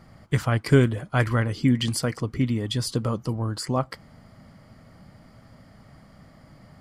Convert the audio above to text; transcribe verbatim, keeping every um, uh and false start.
If I could, I'd write a huge encyclopedia just about the words luck.